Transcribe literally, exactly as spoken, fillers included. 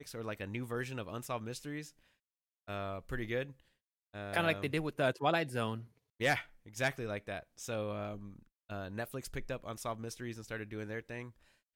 or like a new version of Unsolved Mysteries. Uh, pretty good. Uh, kind of like they did with the Twilight Zone. Yeah, exactly like that. So um, uh, Netflix picked up Unsolved Mysteries and started doing their thing.